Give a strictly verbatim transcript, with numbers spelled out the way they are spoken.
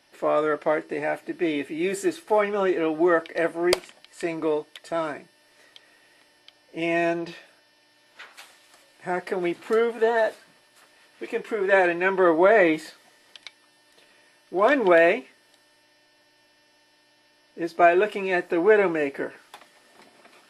farther apart they have to be. If you use this formula, it'll work every single time. And how can we prove that? We can prove that a number of ways. One way is by looking at the Widowmaker.